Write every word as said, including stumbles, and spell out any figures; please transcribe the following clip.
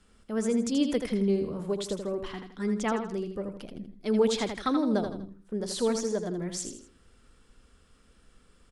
It was indeed the canoe of which the rope had undoubtedly broken, and which had come alone from the sources of the Mersey.